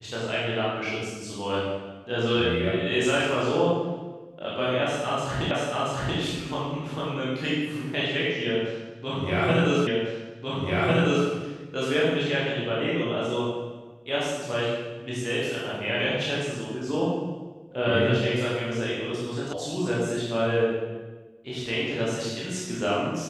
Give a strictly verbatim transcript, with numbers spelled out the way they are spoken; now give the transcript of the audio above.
nicht das eigene Land beschützen zu wollen. Also, Ja. ich sage es mal so, äh, beim ersten Anzei ersten Anzeichen von von 'nem Krieg wäre ich weg hier. Ja. Ja. Das das wäre für mich gar keine Überlegung. Also, erstens, weil ich mich selbst einfach mehr wertschätze sowieso. Äh, da Mhm. steckt so ein gewisser Egoismus hinter. Zusätzlich, weil ich denke, dass ich insgesamt